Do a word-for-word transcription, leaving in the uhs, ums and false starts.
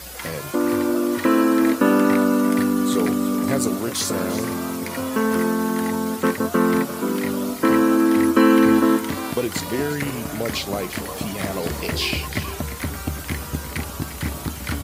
And so it has a rich sound, but it's very much like piano-ish.